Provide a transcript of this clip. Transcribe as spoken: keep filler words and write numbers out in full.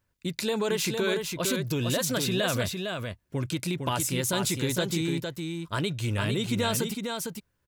इतलें बरें शिकयत अशें धल्लेंच नाशिल्लें हावें. पूण कितली पासियेंसान शिकयता ती, आनी गिन्यानय कितें आसा ती.